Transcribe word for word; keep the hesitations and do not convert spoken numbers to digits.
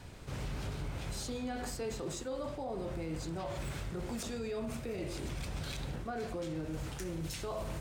新約聖書後ろの方のページのろくじゅうよんページ、マルコによる福音書